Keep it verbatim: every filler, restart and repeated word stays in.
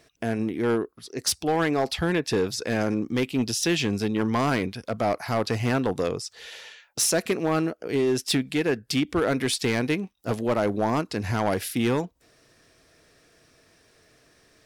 and you're exploring alternatives and making decisions in your mind about how to handle those. Second one is to get a deeper understanding of what I want and how I feel.